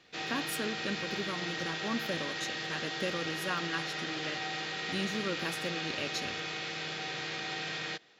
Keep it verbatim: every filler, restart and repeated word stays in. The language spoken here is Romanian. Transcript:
Ca să lupte împotriva unui dragon feroce care teroriza mlaștinile din jurul castelului Eced.